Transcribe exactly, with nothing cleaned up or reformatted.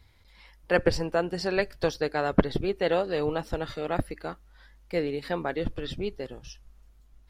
Representantes electos de cada presbítero de una zona geográfica, que dirigen varios presbíteros.